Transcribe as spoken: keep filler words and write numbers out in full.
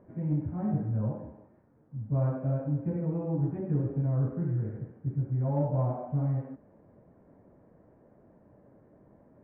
same kind of milk, but uh, it was getting a little ridiculous in our refrigerators because we all bought giant